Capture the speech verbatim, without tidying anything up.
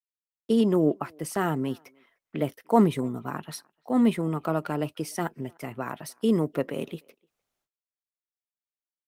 I nu att det saamit let komissiona vääräs. Komissiona kalkaa lehki säännöt vääräs. I nu pepelit.